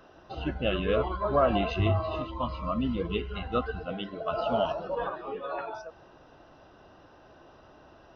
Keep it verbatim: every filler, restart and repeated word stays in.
supérieur, poids allégé, suspension améliorée et d'autres améliorations en cours.